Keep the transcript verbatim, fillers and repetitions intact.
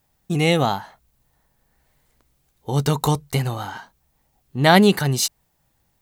いねえわ。男ってのは何かにし